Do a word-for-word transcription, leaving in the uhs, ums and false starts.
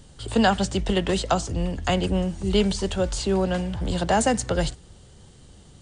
Ich finde auch, dass die Pille durchaus in einigen Lebenssituationen ihre Daseinsberechtigung